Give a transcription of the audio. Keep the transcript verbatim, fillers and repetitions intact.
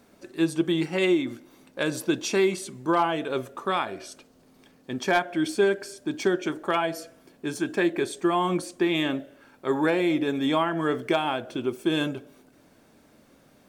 is to behave as the chaste bride of Christ. In chapter six, the Church of Christ is to take a strong stand, arrayed in the armor of God to defend